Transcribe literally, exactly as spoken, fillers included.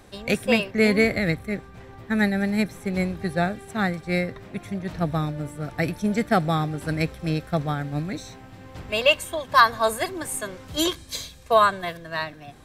Ekmekleri sevdim. Evet, hemen hemen hepsinin güzel. Sadece üçüncü tabağımızı, ay ikinci tabağımızın ekmeği kabarmamış. Melek Sultan, hazır mısın ilk puanlarını vermeye?